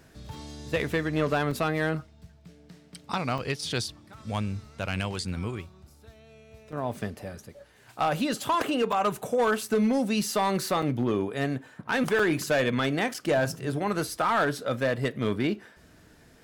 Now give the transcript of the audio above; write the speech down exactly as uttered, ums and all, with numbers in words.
Is that your favorite Neil Diamond song, Aaron? I don't know. It's just one that I know was in the movie. They're all fantastic. Uh, he is talking about, of course, the movie Song Sung Blue, and I'm very excited. My next guest is one of the stars of that hit movie.